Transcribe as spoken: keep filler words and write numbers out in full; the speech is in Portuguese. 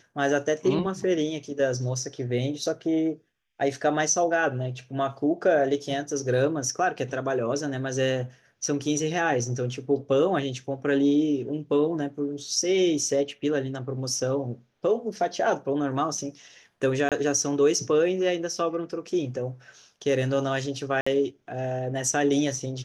Mas até tem hum. uma feirinha aqui das moças que vende, só que aí fica mais salgado, né? Tipo, uma cuca ali, quinhentas gramas, claro que é trabalhosa, né? Mas é, são quinze reais. Então, tipo, o pão, a gente compra ali um pão, né? Por uns seis, sete pila ali na promoção. Pão fatiado, pão normal, assim. Então, já, já são dois pães e ainda sobra um troquinho. Então, querendo ou não, a gente vai é, nessa linha, assim, de